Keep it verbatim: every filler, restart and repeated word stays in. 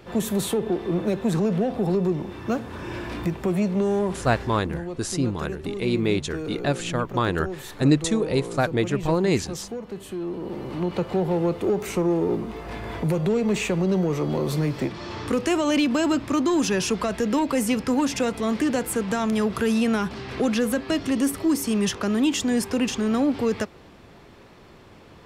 Якусь високу, якусь глибоку глибину, да? Відповідно, flat minor, the C minor, the A major, the F sharp minor, and the two A flat major polonaises. Ну, такого от обширу водоймища ми не можемо знайти. Проте Валерій Бебек продовжує шукати доказів того, що Атлантида – це давня Україна. Отже, запеклі дискусії між канонічною історичною наукою та